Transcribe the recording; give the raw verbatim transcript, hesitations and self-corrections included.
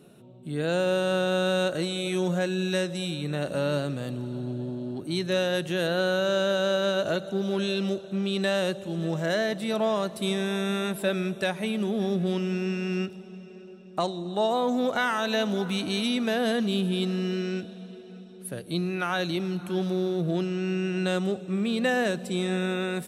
يا أيها الذين آمنوا إذا جاءكم المؤمنات مهاجرات فامتحنوهن الله أعلم بإيمانهن فإن علمتموهن مؤمنات